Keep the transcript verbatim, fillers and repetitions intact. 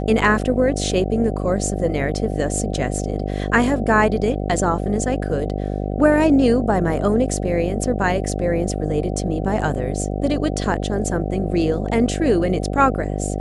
in afterwards shaping the course of the narrative thus suggested, I have guided it as often as I could, where I knew by my own experience or by experience related to me by others, that it would touch on something real and true in its progress.